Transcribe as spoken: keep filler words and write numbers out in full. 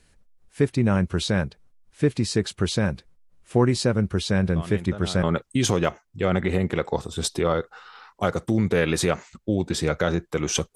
fifty-nine percent, fifty-six percent, forty-seven percent and fifty percent. On isoja ja ainakin henkilökohtaisesti aika tunteellisia uutisia käsittelyssä.